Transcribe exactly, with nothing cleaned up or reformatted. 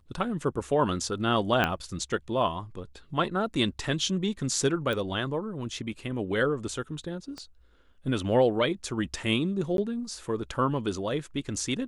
The time for performance had now lapsed in strict law, but might not the intention be considered by the landlord when she became aware of the circumstances, and his moral right to retain the holdings for the term of his life be conceded?